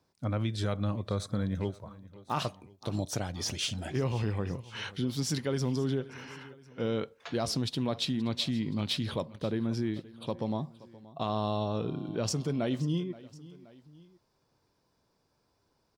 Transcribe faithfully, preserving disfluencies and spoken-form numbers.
A navíc žádná otázka není hloupá. A to moc rádi slyšíme. Jo, jo, jo. Protože jsme si říkali s Honzou, že uh, já jsem ještě mladší, mladší, mladší chlap tady mezi chlapama a já jsem ten naivní